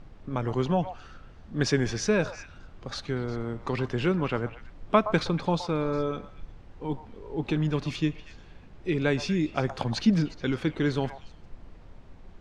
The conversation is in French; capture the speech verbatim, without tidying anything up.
Malheureusement. Mais c'est nécessaire. Parce que quand j'étais jeune, moi j'avais pas de personne trans euh, au, auquel m'identifier. Et là ici, avec TransKids, le fait que les enfants